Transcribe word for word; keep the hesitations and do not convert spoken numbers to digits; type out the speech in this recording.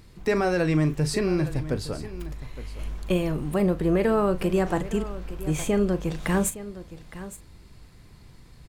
tema de la alimentación en estas personas? Eh, bueno, primero quería partir diciendo que el cáncer